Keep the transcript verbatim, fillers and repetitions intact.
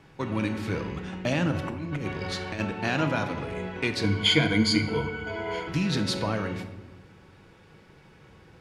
Award-winning film, Anne of Green Gables and Anne of Avonlea. Its enchanting sequel. These inspiring